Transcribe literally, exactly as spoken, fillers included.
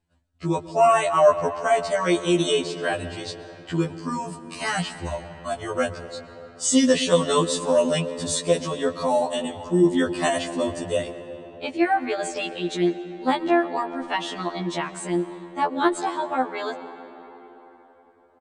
to apply our proprietary eighty-eight strategies to improve cash flow on your rentals. See the show notes for a link to schedule your call and improve your cash flow today. If you're a real estate agent, lender, or professional in Jackson that wants to help our real estate